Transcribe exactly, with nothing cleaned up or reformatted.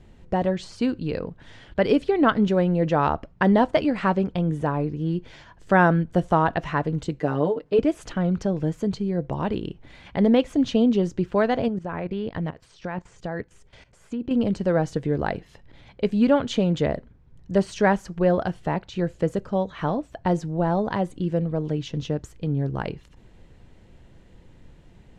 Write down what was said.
better suit you. But if you're not enjoying your job enough that you're having anxiety from the thought of having to go, it is time to listen to your body and to make some changes before that anxiety and that stress starts seeping into the rest of your life. If you don't change it, the stress will affect your physical health as well as even relationships in your life.